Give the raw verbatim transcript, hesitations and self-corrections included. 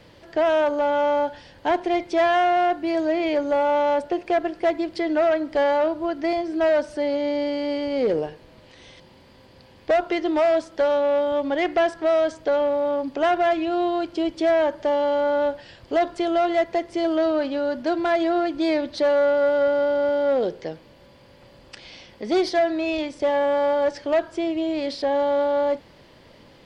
А третя білила, стидка бридка дівчинонька у будин зносила. Попід мостом, риба з хвостом, плавають утята, хлопці ловлять та цілують, думають дівчата. Зійшов місяць, хлопці вішать,